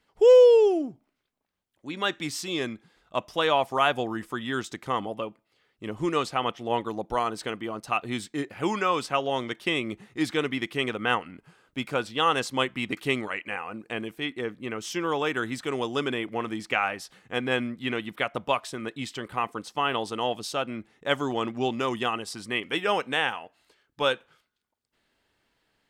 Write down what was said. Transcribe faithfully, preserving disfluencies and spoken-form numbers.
Woo! We might be seeing a playoff rivalry for years to come, although, you know, who knows how much longer LeBron is going to be on top. Who's, who knows how long the king is going to be the king of the mountain, because Giannis might be the king right now. And and if, he, if, you know, sooner or later, he's going to eliminate one of these guys. And then, you know, you've got the Bucks in the Eastern Conference Finals, and all of a sudden, everyone will know Giannis's name. They know it now, but